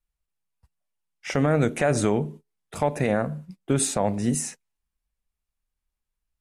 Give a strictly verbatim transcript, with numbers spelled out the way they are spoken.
Chemin de Cazaux, trente et un, deux cent dix